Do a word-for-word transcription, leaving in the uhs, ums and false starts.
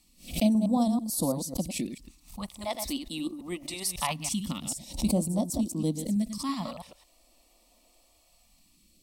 and one source of truth. With NetSuite, you reduce I T costs because NetSuite lives in the cloud.